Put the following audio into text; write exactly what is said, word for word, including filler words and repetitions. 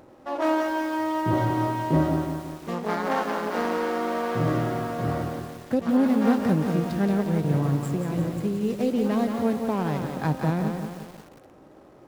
Good morning, welcome to Turnout Radio on C I L T eighty-nine point five F M.